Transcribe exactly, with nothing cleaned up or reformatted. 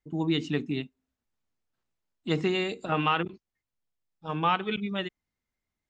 तो वो भी अच्छी लगती है। जैसे मार्वल, मार्वल भी मैं